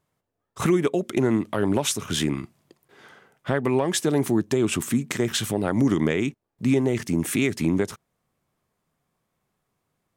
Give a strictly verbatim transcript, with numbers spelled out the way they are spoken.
groeide op in een armlastig gezin. Haar belangstelling voor theosofie kreeg ze van haar moeder mee, die in negentien veertien werd